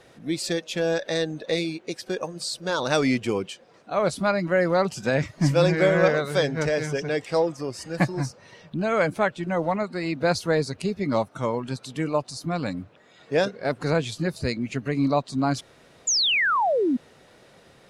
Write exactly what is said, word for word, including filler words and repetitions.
researcher and a expert on smell. How are you, George? Oh, we're smelling very well today. Smelling very well? Fantastic. No colds or sniffles? No, in fact, you know, one of the best ways of keeping off cold is to do lots of smelling. Yeah? Because as you sniff things, you're bringing lots of nice